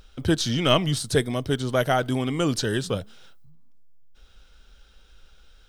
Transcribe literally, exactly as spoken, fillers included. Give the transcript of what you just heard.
Pictures, you know, I'm used to taking my pictures like I do in the military. It's like,